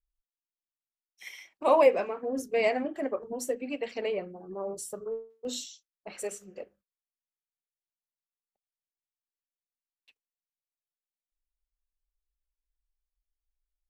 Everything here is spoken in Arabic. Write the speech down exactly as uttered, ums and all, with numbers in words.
هو يبقى مهووس بيا، انا ممكن ابقى مهووسه بيكي داخليا، ما ما وصلوش احساس بجد.